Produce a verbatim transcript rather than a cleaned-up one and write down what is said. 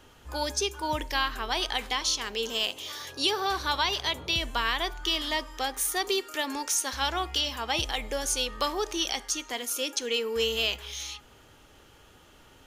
कोझिकोड का हवाई अड्डा शामिल है। यह हवाई अड्डे भारत के लगभग सभी प्रमुख शहरों के हवाई अड्डों से बहुत ही अच्छी तरह से जुड़े हुए हैं।